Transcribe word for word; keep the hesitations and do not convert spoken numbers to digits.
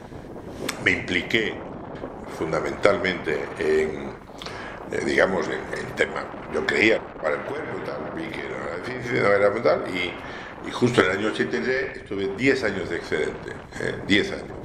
me impliqué fundamentalmente en, eh, digamos, en el tema, yo creía para el cuerpo y tal, vi que no era difícil, no era tal, y, y justo en el año ochenta y tres estuve diez años de excedente, eh, diez años.